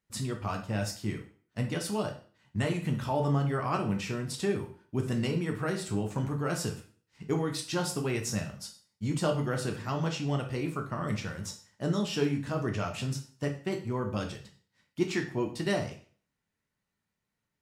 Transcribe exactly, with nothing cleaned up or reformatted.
It's in your podcast queue. And guess what? Now you can call them on your auto insurance too with the Name Your Price tool from Progressive. It works just the way it sounds. You tell Progressive how much you want to pay for car insurance, and they'll show you coverage options that fit your budget. Get your quote today.